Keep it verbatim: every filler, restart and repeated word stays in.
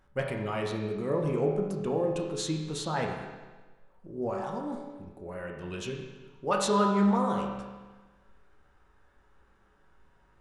Recognizing the girl, he opened the door and took a seat beside her. "Well," inquired the lizard, "what's on your mind?"